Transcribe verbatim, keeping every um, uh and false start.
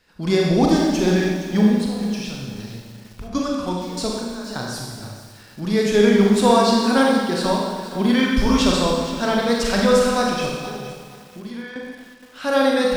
우리의 모든 죄를 용서해 주셨는데 복음은 거기에서 끝나지 않습니다. 우리의 죄를 용서하신 하나님께서 우리를 부르셔서 하나님의 자녀 삼아주셨고 우리를 하나님의